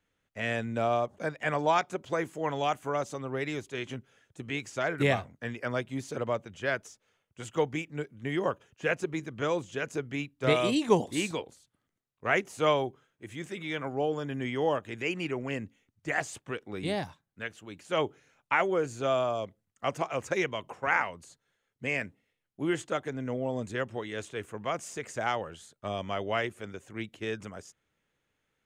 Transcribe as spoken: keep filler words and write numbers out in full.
And, uh, and and a lot to play for and a lot for us on the radio station to be excited yeah. about. And and like you said about the Jets, just go beat New York. Jets have beat the Bills. Jets have beat uh, the Eagles. Eagles, right? So if you think you're going to roll into New York, they need a win desperately yeah. next week. So I was uh, – I'll, t- I'll tell you about crowds. Man, we were stuck in the New Orleans airport yesterday for about six hours, uh, my wife and the three kids and my –